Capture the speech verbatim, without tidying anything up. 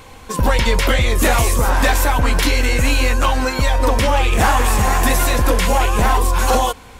Bringing bands out, that's how we get it in, only at the White House. This is the White House.